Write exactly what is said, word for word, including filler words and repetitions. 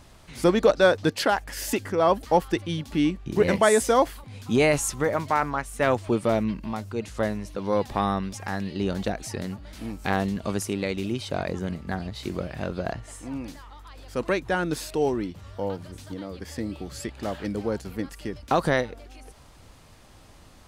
So we got the, the track Sick Love off the E P, written yes. by yourself? Yes, written by myself with um, my good friends, the Royal Palms and Leon Jackson. Mm. And obviously Lady Lisha is on it now. She wrote her verse. Mm. So break down the story of, you know, the single Sick Love in the words of Vince Kid. Okay.